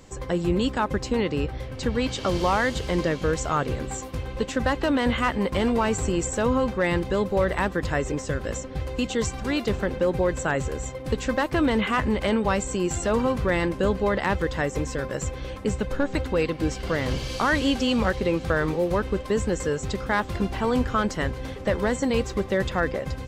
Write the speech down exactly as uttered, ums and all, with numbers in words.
a unique opportunity to reach a large and diverse audience. The Tribeca Manhattan N Y C Soho Grand Billboard Advertising Service features three different billboard sizes. The Tribeca Manhattan N Y C Soho Grand Billboard Advertising Service is the perfect way to boost brand. Our E D marketing firm will work with businesses to craft compelling content that resonates with their target.